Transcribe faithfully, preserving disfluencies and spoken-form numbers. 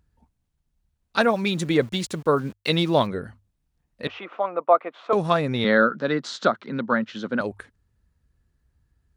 I don't mean to be a beast of burden any longer. And she flung the bucket so high in the air that it stuck in the branches of an oak.